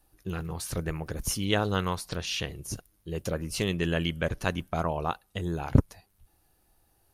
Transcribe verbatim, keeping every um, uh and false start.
la nostra democrazia, la nostra scienza, le tradizioni della libertà di parola e l'arte.